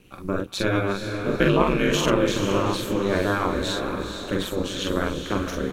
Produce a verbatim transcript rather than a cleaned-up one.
But uh, there have been a lot of news stories in the last forty-eight hours. Police forces around the country